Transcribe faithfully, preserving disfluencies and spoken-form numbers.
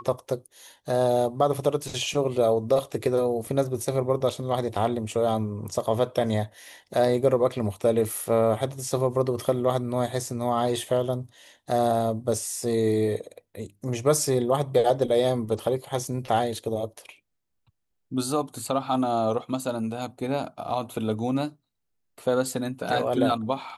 طاقتك. آه بعد فترات الشغل او الضغط كده، وفي ناس بتسافر برضه عشان الواحد يتعلم شوية عن ثقافات تانية، آه يجرب اكل مختلف. آه حتة السفر برضه بتخلي الواحد ان هو يحس ان هو عايش فعلا. آه بس آه مش بس الواحد بيعدي الايام، بتخليك حاسس ان انت عايش كده اكتر. بالظبط. الصراحة انا اروح مثلا دهب كده، اقعد في اللاجونة. كفاية بس ان انت يا قاعد كده على ولا البحر،